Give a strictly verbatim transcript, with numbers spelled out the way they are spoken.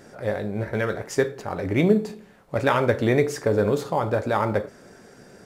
ان احنا نعمل اكسبت على الاجريمنت، وهتلاقي عندك لينكس كذا نسخه، وهتلاقي عندك